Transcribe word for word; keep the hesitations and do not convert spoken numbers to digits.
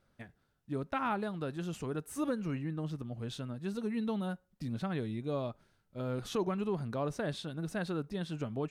有大量的就是所谓的资本主义运动是怎么回事呢？就是这个运动呢，顶上有一个呃受关注度很高的赛事，那个赛事的电视转播